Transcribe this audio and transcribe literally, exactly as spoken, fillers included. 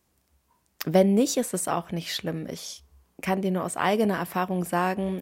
Wenn nicht, ist es auch nicht schlimm. Ich kann dir nur aus eigener Erfahrung sagen,